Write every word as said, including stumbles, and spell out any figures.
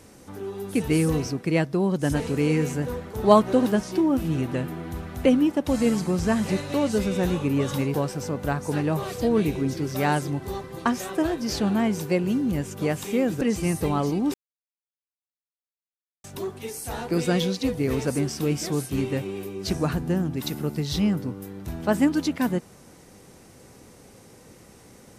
Que Deus, o Criador da natureza, o autor da tua vida, permita poderes gozar de todas as alegrias, que possa soprar com melhor fôlego e entusiasmo as tradicionais velinhas que acesas apresentam a luz. Que os anjos de Deus abençoem sua vida, te guardando e te protegendo, fazendo de cada